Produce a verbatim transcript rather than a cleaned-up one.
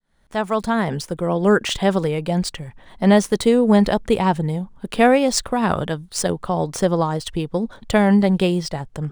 Several times the girl lurched heavily against her, and as the two went up the avenue, a curious crowd of so-called civilized people turned and gazed at them.